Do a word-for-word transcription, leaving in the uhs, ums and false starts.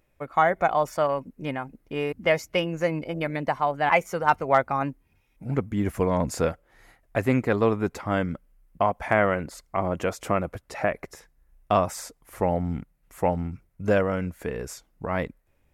work hard, but also, you know, you, there's things in, in your mental health that I still have to work on. What a beautiful answer. I think a lot of the time our parents are just trying to protect us from from their own fears, right?